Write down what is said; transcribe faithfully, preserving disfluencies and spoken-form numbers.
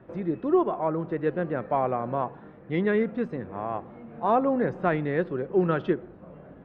ကြီးတွေသူတို့ပါအားလုံးကြဲကြဲပြန့်ပြန့်ပါလာမှငြိမ်းချမ်းရေးဖြစ်စဉ်ဟာအားလုံးနဲ့ဆိုင်နေဆိုတဲ့ ownership